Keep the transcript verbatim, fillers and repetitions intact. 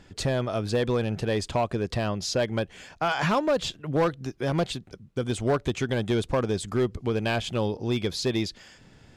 Tim of Zebulon in today's Talk of the Town segment. Uh, how much work, how much of this work that you're going to do as part of this group with the National League of Cities